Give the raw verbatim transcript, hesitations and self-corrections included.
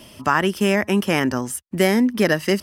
body care, and candles. Then get a fifty